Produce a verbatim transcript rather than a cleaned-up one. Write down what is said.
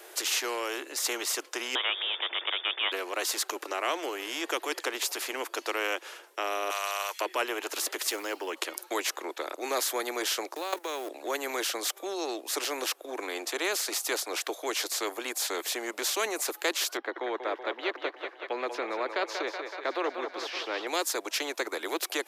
еще семьдесят три в российскую панораму и какое-то количество фильмов, которые э, попали в ретроспективные блоки. Очень круто. У нас у Animation Club, у Animation School совершенно шкурный интерес. Естественно, что хочется влиться в семью бессонницы в качестве какого-то арт-объекта, полноценной локации, которая будет посвящена анимации, обучению и так далее. Вот я